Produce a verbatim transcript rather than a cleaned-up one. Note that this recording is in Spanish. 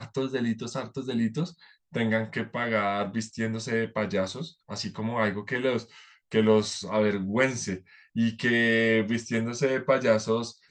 hartos delitos, hartos delitos, tengan que pagar vistiéndose de payasos, así como algo que los, que los avergüence y que vistiéndose de payasos